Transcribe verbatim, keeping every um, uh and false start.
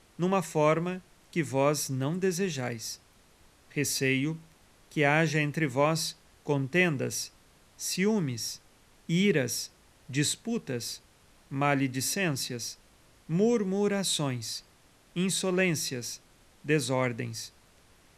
numa forma que vós não desejais. Receio que haja entre vós contendas, ciúmes, iras, disputas, maledicências, murmurações, insolências, desordens.